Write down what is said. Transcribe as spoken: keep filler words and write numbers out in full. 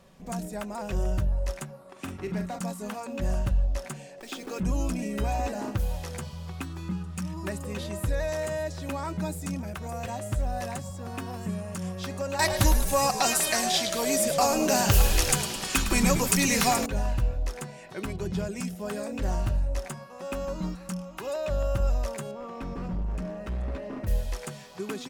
Pass your man, it better pass a Honda. And she go do me well. Next thing she say, she want to see my brother. That's all, that's all, yeah. She go like cook for us and she go use it under. We no go feel it hunger. And we go jolly for yonder. Oh, oh, oh. The way she